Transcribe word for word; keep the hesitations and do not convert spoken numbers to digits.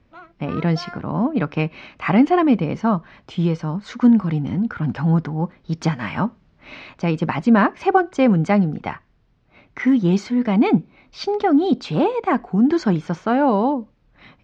네, 이런 식으로 이렇게 다른 사람에 대해서 뒤에서 수군거리는 그런 경우도 있잖아요. 자, 이제 마지막 세 번째 문장입니다. 그 예술가는 신경이 죄다 곤두서 있었어요.